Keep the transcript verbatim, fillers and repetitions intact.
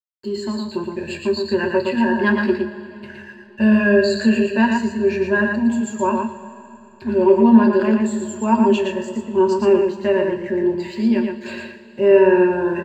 Essence, donc euh, je pense que la voiture elle a bien pris. Euh, ce que je vais faire, c'est que je vais attendre ce soir. Je revois ma grêle ce soir. Moi, je vais rester pour l'instant à l'hôpital avec euh, notre fille. Euh,